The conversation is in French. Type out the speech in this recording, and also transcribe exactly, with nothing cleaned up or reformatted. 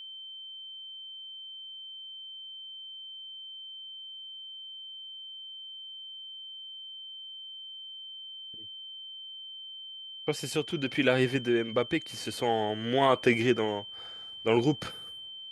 Je pense que c'est surtout depuis l'arrivée de Mbappé qu'ils se sont moins intégrés dans, dans le groupe.